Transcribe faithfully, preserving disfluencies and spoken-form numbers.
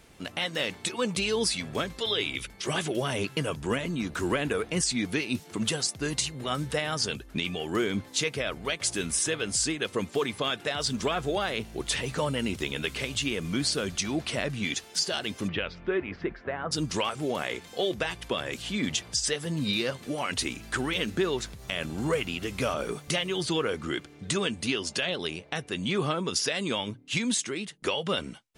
And they're doing deals you won't believe. Drive away in a brand new Corando S U V from just thirty-one thousand dollars. Need more room? Check out Rexton's seven-seater from forty-five thousand dollars. Drive away. Or take on anything in the K G M Musso Dual Cab Ute, starting from just thirty-six thousand dollars. Drive away. All backed by a huge seven-year warranty. Korean built and ready to go. Daniels Auto Group, doing deals daily at the new home of Sanyong, Hume Street, Goulburn.